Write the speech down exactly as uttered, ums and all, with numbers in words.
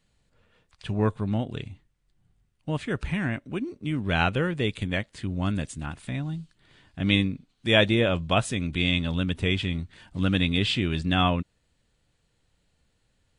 to work remotely. Well, if you're a parent, wouldn't you rather they connect to one that's not failing? I mean, the idea of busing being a limitation, a limiting issue is now